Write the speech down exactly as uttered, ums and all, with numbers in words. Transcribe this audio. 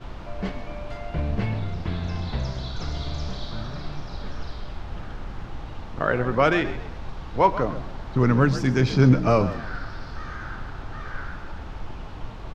All right, everybody, welcome to an emergency edition of